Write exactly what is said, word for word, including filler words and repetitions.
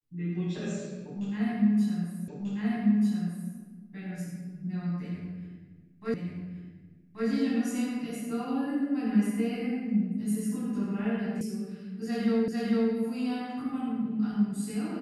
de muchas, Una de muchas, una de muchas, pero sí, de botella. Oye, yo no sé, esto, de- bueno, este, mm, este escultor, la verdad, que hizo, o sea, yo fui al, como al, mu- al museo